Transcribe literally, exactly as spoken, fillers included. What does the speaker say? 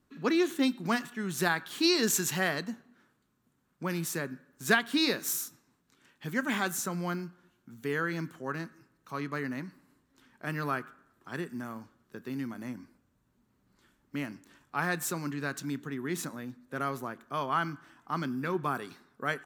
What do you think went through Zacchaeus' head when he said, Zacchaeus? Have you ever had someone very important call you by your name? And you're like, I didn't know that they knew my name. Man, I had someone do that to me pretty recently that I was like, oh, I'm I'm a nobody, right?